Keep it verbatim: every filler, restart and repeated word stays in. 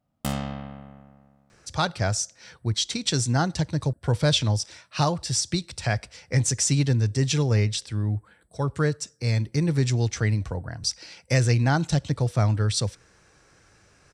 Podcast, which teaches non-technical professionals how to speak tech and succeed in the digital age through corporate and individual training programs. As a non-technical founder, so